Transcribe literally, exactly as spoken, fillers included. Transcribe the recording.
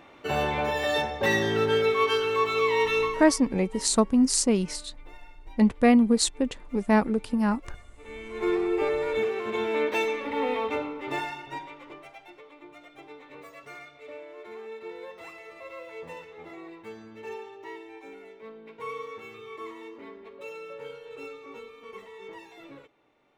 Presently the sobbing ceased, and Ben whispered without looking up,